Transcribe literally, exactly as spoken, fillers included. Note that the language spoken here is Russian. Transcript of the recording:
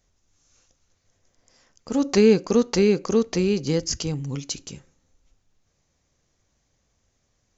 крутые крутые крутые детские мультики